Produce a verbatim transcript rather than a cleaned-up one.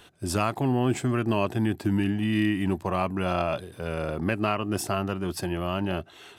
Zakon o množičnem vrednotenju temelji in uporablja eh, mednarodne standarde ocenjevanja,